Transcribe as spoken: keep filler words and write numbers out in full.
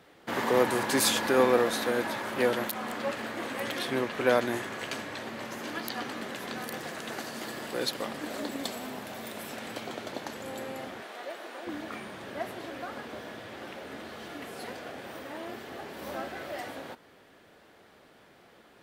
Около двух тысяч долларов стоит евро. Очень популярный. Веспа.